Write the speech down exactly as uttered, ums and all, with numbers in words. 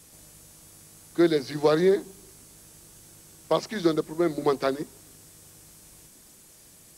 que les Ivoiriens, parce qu'ils ont des problèmes momentanés,